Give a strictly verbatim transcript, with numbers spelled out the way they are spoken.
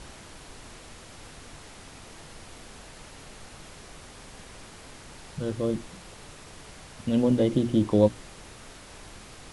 Rồi rồi, nên môn đấy thì thì cố